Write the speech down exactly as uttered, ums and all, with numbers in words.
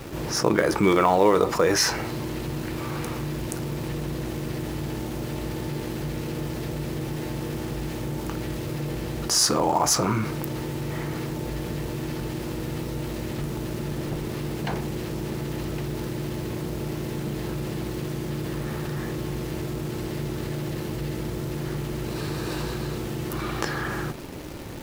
This little guy's moving all over the place. It's so awesome.